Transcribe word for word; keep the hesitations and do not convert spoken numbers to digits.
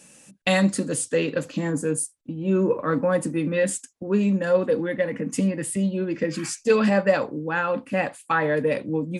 and to the state of Kansas. You are going to be missed. We know that we're going to continue to see you because you still have that wildcat fire that will you